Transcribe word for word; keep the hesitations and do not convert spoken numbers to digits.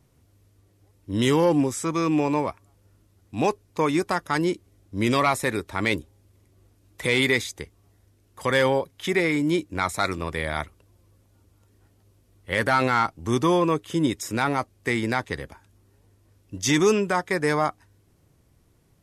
実を結ぶものはもっと豊かに実らせるために手入れしてこれをきれいになさるのである。枝がブドウの木につながっていなければ自分だけでは